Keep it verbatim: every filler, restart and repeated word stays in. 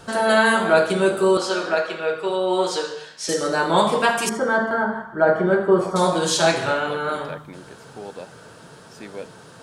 Voilà qui me cause, voilà qui me cause, c'est mon amant qui est parti ce matin, voilà qui me cause tant de chagrin.